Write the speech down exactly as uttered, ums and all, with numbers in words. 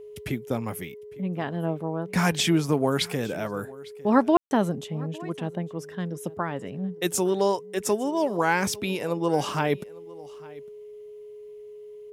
puked on my feet. And gotten it over with. God, she was the worst God, kid ever. Worst kid well, her voice hasn't changed, which I think was kind of surprising. It's a little, it's a little raspy and a little hype.